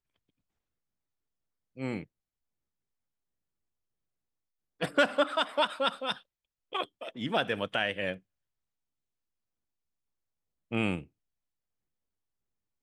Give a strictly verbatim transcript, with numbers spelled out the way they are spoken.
うん。今でも大変。うん。